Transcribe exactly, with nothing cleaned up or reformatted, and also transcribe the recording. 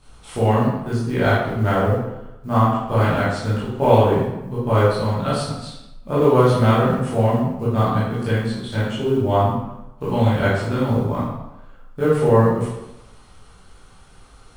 Form is the act of matter, not by an accidental quality, but by its own essence. Otherwise, matter and form would not make a thing substantially one, but only accidentally one. Therefore,